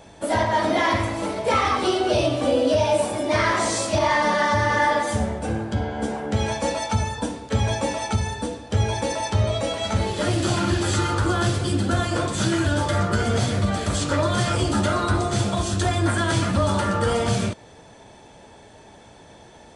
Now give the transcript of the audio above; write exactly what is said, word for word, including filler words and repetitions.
Zapamiętać, taki piękny jest nasz świat. Daj dobry przykład i dbaj o przyrodę. W szkole i w domu oszczędzaj wodę.